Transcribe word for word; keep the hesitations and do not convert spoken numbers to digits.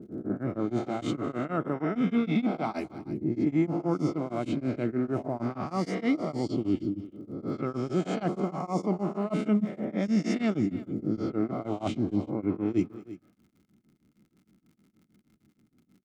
Washington